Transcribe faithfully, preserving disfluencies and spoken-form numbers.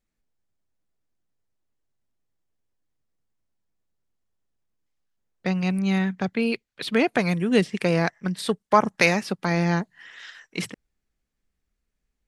Pengennya, tapi sebenarnya pengen juga sih kayak mensupport ya supaya istri